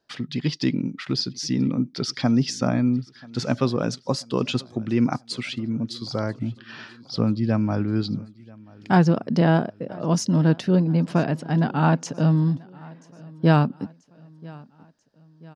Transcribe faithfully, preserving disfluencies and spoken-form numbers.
die richtigen Schlüsse ziehen. Und das kann nicht sein, das einfach so als ostdeutsches Problem abzuschieben und zu sagen, sollen die da mal lösen. Also der Osten oder Thüringen in dem Fall als eine Art, ähm, ja,